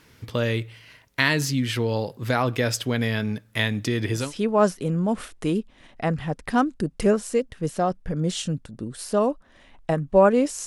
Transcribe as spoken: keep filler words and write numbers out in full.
play. As usual, Val Guest went in and did his own. He was in Mufti and had come to Tilsit without permission to do so, and Boris